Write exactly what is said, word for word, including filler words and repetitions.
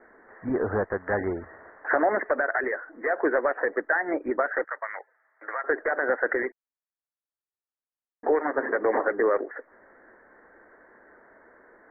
І гэтак далей. Шановны спадар Олег, дзякуй за вашае пытанне і вашыя прапановы. двадцать пятага сакавіка кожнага свядомага беларуса.